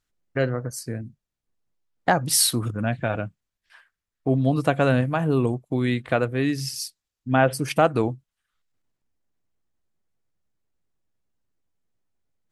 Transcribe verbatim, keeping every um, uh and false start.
pra advocacia. É absurdo, né, cara? O mundo tá cada vez mais louco e cada vez mais assustador.